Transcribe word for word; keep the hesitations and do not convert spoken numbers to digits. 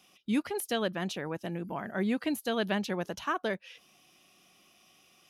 you can still adventure with a newborn, or you can still adventure with a toddler.